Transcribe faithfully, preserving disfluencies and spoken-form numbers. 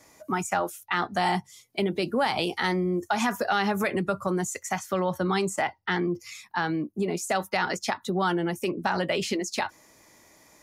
myself out there in a big way. And I have I have written a book on the successful author mindset, and um, you know, self-doubt is chapter one, and I think validation is chapter